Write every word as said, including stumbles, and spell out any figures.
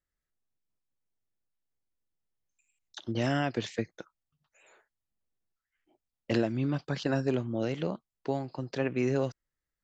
Ya, perfecto. En las mismas páginas de los modelos puedo encontrar videos